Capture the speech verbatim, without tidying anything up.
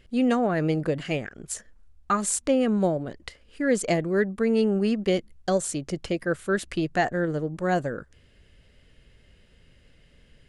You know I'm in good hands. I'll stay a moment. Here is Edward bringing wee bit Elsie to take her first peep at her little brother.